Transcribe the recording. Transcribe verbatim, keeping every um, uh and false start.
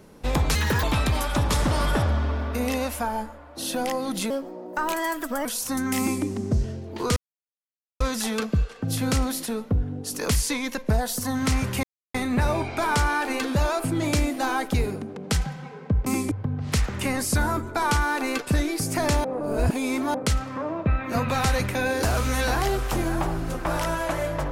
If I showed you all of the worst in me, would you choose to still see the best in me? Can't nobody love me like you. Can somebody please tell me? Nobody could love me like you. Nobody.